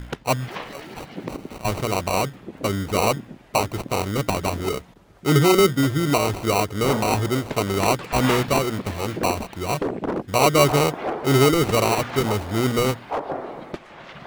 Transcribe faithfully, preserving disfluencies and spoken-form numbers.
अब फैसलाबाद पंजाब पाकिस्तान में पैदा हुए। इन्होंने बीसी मार्शल में माहिर सम्राट आने का इम्तहान पास किया। बाद आकर इन्होंने ज़राअत के मज़मून में